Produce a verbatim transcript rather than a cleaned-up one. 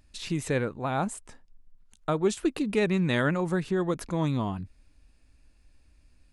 she said at last. I wish we could get in there and overhear what's going on.